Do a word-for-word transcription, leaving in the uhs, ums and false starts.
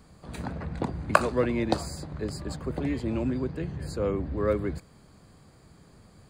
He's not running it as, as, as quickly as he normally would do, so we're over